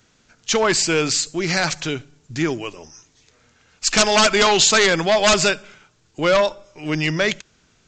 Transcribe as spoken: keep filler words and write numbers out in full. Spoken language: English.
choices, we have to deal with them. It's kind of like the old saying, what was it? Well, when you make